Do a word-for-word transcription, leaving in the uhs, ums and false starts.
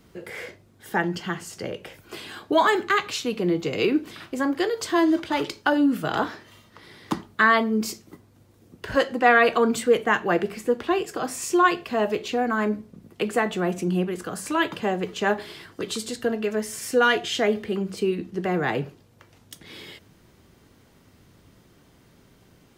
Fantastic. What I'm actually going to do is I'm going to turn the plate over and put the beret onto it that way, because the plate's got a slight curvature, and I'm exaggerating here, but it's got a slight curvature, which is just going to give a slight shaping to the beret.